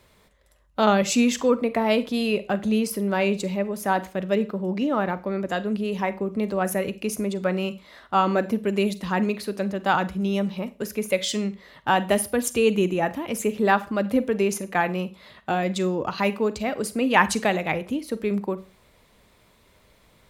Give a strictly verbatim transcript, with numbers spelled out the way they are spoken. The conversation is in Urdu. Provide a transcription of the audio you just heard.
شیرش کورٹ نے کہا ہے کہ اگلی سنوائی جو ہے وہ سات فروری کو ہوگی، اور آپ کو میں بتا دوں کہ ہائی کورٹ نے دو ہزار اکیس میں جو بنے مدھیہ پردیش دھارمک سوتنترتا ادھینیم ہے اس کے سیکشن دس پر سٹے دے دیا تھا۔ اس کے خلاف مدھیہ پردیش سرکار نے جو ہائی کورٹ ہے اس میں یاچکا لگائی تھی۔ Supreme court